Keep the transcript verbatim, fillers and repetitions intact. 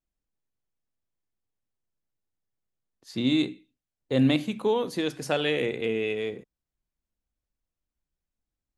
Sí, en México, si ves que sale, eh,